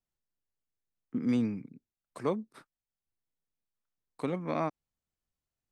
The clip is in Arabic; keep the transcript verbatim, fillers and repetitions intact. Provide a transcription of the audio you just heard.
مين؟ كلوب. كلوب اه.